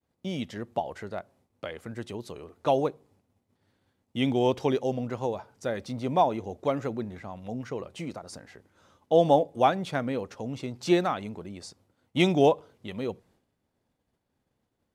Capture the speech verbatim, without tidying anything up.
一直保持在百分之九左右的高位。英国脱离欧盟之后啊，在经济贸易或关税问题上蒙受了巨大的损失。欧盟完全没有重新接纳英国的意思，英国也没有